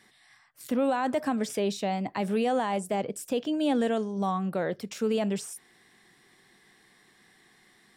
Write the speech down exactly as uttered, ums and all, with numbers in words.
Throughout the conversation, I've realized that it's taking me a little longer to truly understand